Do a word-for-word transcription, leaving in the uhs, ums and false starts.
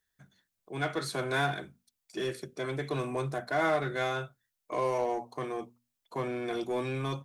Una persona que efectivamente con un montacarga o con, o- con algún